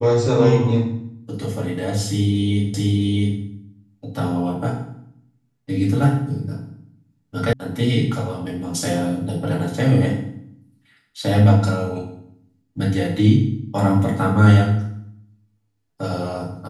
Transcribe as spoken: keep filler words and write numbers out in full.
Bahasa lainnya. butuh butuh validasi si atau apa ya gitulah gitu. Makanya nanti kalau memang saya dapat anak cewek, saya bakal menjadi orang pertama yang eh,